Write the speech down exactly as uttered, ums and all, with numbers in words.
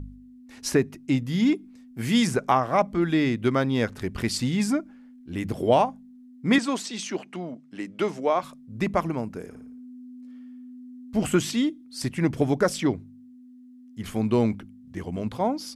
Cet édit vise à rappeler de manière très précise les droits, mais aussi surtout les devoirs des parlementaires. Pour ceux-ci, c'est une provocation. Ils font donc des remontrances